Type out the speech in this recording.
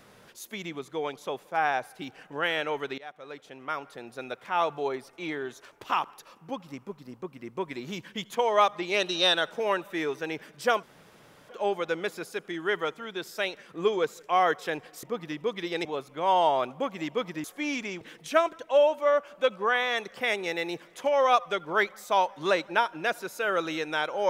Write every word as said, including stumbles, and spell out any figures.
Speedy was going so fast, he ran over the Appalachian Mountains, and the cowboy's ears popped. Boogity, boogity, boogity, boogity. He, he tore up the Indiana cornfields, and he jumped over the Mississippi River through the Saint Louis Arch, and boogity, boogity, and he was gone. Boogity, boogity. Speedy jumped over the Grand Canyon, and he tore up the Great Salt Lake, not necessarily in that order.